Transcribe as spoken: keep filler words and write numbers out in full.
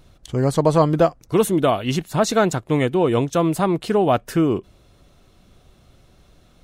저희가 써봐서 합니다. 그렇습니다. 이십사 시간 작동해도 영 점 삼 킬로와트